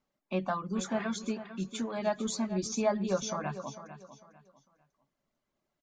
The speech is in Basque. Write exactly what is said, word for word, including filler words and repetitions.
Eta orduz geroztik itsu geratu zen bizialdi osorako.